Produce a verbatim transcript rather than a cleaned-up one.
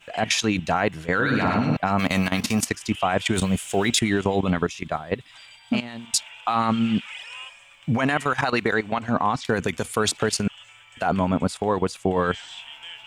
actually died very young um, in nineteen sixty-five. She was only forty-two years old whenever she died. And um, whenever Halle Berry won her Oscar, like the first person that moment was for was for